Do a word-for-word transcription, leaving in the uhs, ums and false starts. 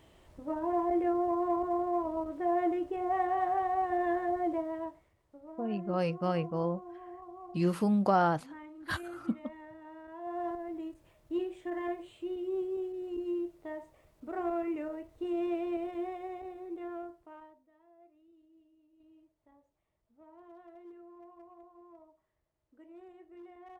어, 이거, 이거, 이거. 유흥과